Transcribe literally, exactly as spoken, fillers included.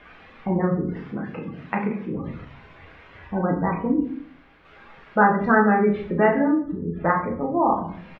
I know he was smirking. I could feel it. I went back in. By the time I reached the bedroom, he was back at the wall.